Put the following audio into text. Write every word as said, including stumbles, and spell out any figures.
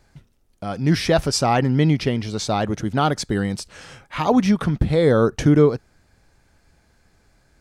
uh, new chef aside and menu changes aside, which we've not experienced, how would you compare Tutto